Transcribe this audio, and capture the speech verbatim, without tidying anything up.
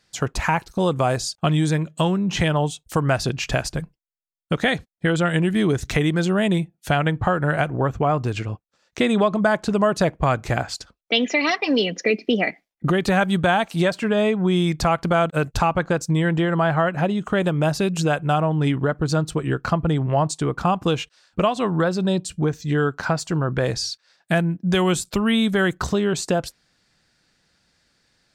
It's her tactical advice on using own channels for message testing. Okay, here's our interview with Katie Mizraeny, founding partner at Worthwhile Digital. Katie, welcome back to the Martech Podcast. Thanks for having me. It's great to be here. Great to have you back. Yesterday, we talked about a topic that's near and dear to my heart. How do you create a message that not only represents what your company wants to accomplish, but also resonates with your customer base? And there was three very clear steps.